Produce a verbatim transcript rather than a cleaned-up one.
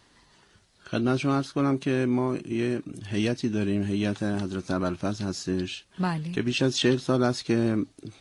خدمت شما عرض کنم که ما یه هیئتی داریم، هیئت حضرت ابوالفضل هستش. بله. که بیش از چهل سال است که